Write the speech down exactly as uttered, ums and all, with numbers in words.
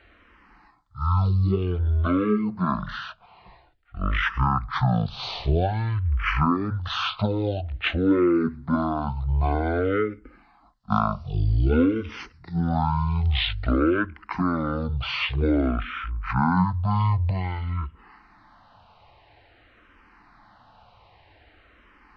You will notice just get your fine gemstone tool bag now at loftgreens dot com slash J B B.